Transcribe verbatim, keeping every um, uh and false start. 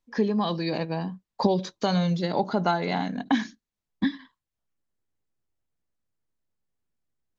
Klima alıyor eve. Koltuktan önce. O kadar yani.